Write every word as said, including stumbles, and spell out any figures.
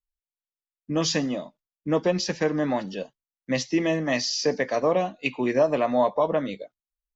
No senyor, no pense fer-me monja; m'estime més ser pecadora i cuidar de la meua pobra amiga.